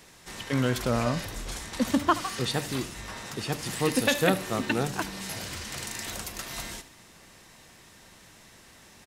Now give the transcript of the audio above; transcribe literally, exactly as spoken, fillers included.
Ich bin gleich da. Ich hab die, ich hab die voll zerstört gerade, ne?